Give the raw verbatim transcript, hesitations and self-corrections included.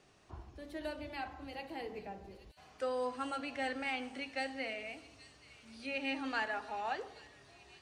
तो चलो अभी मैं आपको मेरा घर दिखाती हूँ। तो हम अभी घर में एंट्री कर रहे हैं। ये है हमारा हॉल।